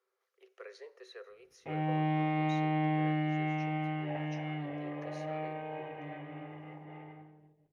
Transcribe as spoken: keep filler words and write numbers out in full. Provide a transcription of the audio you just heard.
Il presente servizio è volto a consentire gli esercizi commerciali di incassare